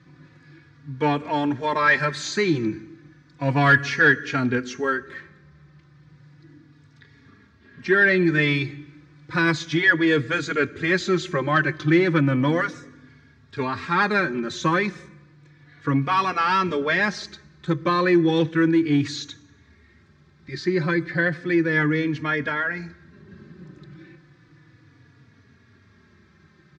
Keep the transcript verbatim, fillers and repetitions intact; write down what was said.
but on what I have seen of our church and its work. During the past year, we have visited places from Articlave in the north to Ahada in the south, from Ballina in the west to Ballywalter in the east. Do you see how carefully they arrange my diary?